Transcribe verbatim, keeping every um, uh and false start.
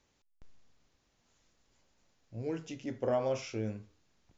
мультики про машин